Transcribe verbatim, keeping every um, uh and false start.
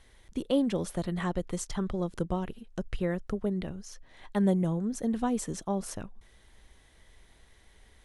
The angels that inhabit this temple of the body appear at the windows, and the gnomes and vices also.